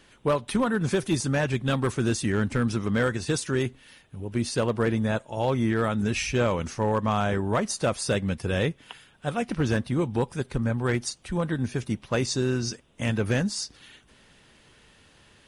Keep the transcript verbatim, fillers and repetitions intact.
Well, two hundred fifty is the magic number for this year in terms of America's history, and we'll be celebrating that all year on this show. And for my Right Stuff segment today, I'd like to present to you a book that commemorates two hundred fifty places and events